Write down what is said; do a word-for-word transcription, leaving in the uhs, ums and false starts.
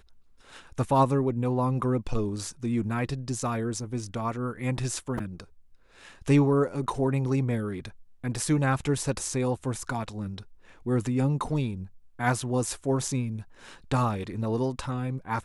The father would no longer oppose the united desires of his daughter and his friend. They were accordingly married, and soon after set sail for Scotland, where the young queen, as was foreseen, died in a little time after